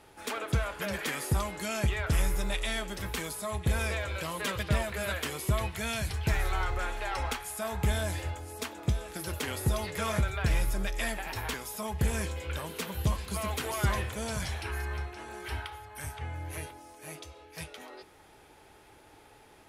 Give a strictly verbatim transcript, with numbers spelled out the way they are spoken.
And it feels so good. Hands in the air if it feels so good. Don't give a damn cause it feels so good. So good. Cause it feels so good. Hands in the air if it feels so good. Don't give a fuck cause it feels so good. Hey, hey, hey, hey.